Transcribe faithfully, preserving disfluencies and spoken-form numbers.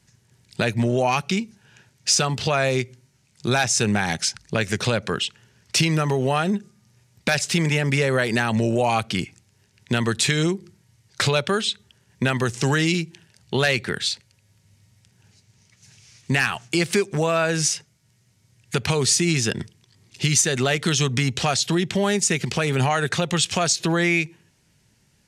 like Milwaukee. Some play less than max, like the Clippers. Team number one, best team in the N B A right now, Milwaukee. Number two, Clippers. Number three, Lakers. Now, if it was the postseason, he said Lakers would be plus three points. They can play even harder. Clippers plus three.